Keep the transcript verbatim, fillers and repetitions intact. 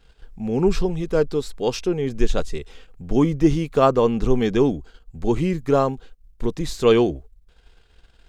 মনুসংহিতায় তো স্পষ্ট নির্দেশ আছে, বৈদেহিকাদন্ধ্রমেদৌ বহির্গ্রাম প্রতিশ্রয়ৌ।